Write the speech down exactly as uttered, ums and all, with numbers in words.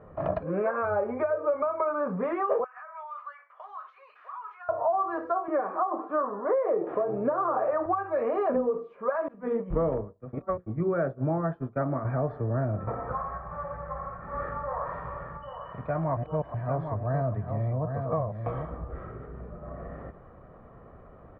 Nah, you guys remember this video? When everyone was like, Polo G, why would you have all this stuff in your house? You're rich. But nah, it wasn't him. It was Trench, baby. Bro, the U S Marshals got my house surrounded. They got my house surrounded, gang. What the fuck?